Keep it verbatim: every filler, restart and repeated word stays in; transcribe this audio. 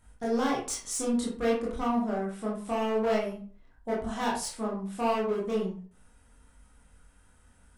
A light seemed to break upon her from far away, or perhaps from far within.